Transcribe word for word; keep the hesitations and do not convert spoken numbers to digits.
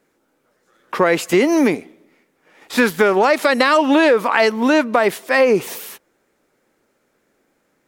Christ in me. It says, the life I now live, I live by faith.